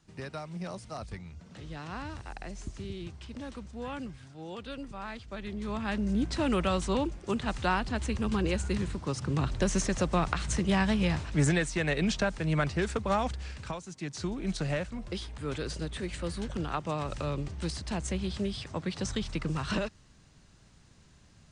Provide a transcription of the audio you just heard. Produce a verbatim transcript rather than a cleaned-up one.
der Damen hier aus Ratingen. Ja, als die Kinder geboren wurden, war ich bei den Johannitern oder so und habe da tatsächlich noch mal einen Erste-Hilfe-Kurs gemacht. Das ist jetzt aber achtzehn Jahre her. Wir sind jetzt hier in der Innenstadt. Wenn jemand Hilfe braucht, traust es dir zu, ihm zu helfen? Ich würde es natürlich versuchen, aber ähm, wüsste tatsächlich nicht, ob ich das Richtige mache.